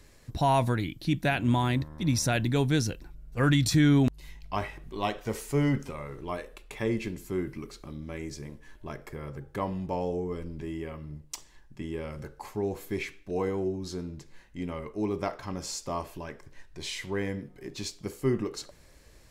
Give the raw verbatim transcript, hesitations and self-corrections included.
Poverty. Keep that in mind if you decide to go visit. thirty-two. I like the food though. Like Cajun food looks amazing. Like uh, the gumbo and the um, the uh, the crawfish boils and you know all of that kind of stuff. Like the shrimp. It just the food looks